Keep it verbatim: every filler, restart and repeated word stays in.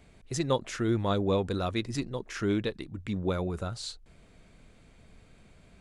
Is it not true, my well-beloved? Is it not true that it would be well with us?